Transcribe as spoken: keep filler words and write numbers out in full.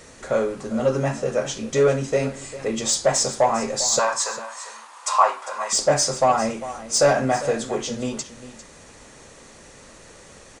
code, and none of the methods actually do anything. They just specify a certain type, and they specify certain methods which need